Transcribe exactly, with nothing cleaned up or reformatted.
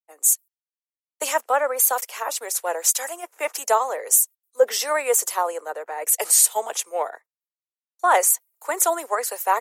They have buttery soft cashmere sweaters starting at fifty dollars, luxurious Italian leather bags, and so much more. Plus, Quince only works with factories